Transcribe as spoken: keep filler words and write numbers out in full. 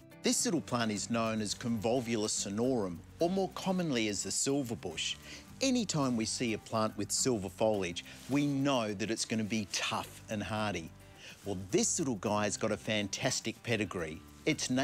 This little plant is known as Convolvulus sonorum, or more commonly as the silverbush. Anytime we see a plant with silver foliage, we know that it's going to be tough and hardy. Well, this little guy's got a fantastic pedigree. It's